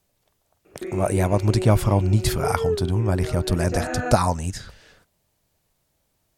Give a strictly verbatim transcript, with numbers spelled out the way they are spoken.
Ja, wat moet ik jou vooral niet vragen om te doen? Waar ligt jouw talent echt totaal niet?